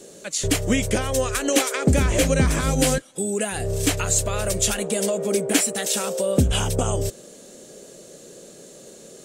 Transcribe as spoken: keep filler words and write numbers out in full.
We got one, I know I, I got hit with a high one. Who that? I spot him, try to get low, but he blasted that chopper. Hop out.